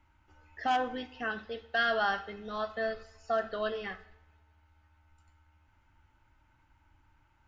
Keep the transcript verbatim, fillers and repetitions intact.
Conwy County Borough in northern Snowdonia.